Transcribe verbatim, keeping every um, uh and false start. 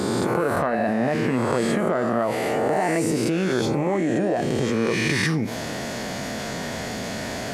put a card in, and next turn you can play two cards in a row. But that makes it dangerous the more you do that, because you're